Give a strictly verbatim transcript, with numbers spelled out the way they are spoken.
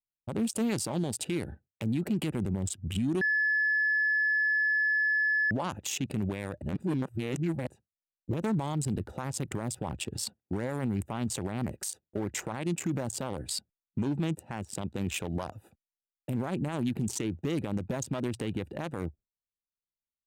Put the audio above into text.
Mother's Day is almost here, and you can get her the most beautiful watch she can wear and implement with. Whether mom's into classic dress watches, rare and refined ceramics, or tried and true bestsellers, Movement has something she'll love. And right now you can save big on the best Mother's Day gift ever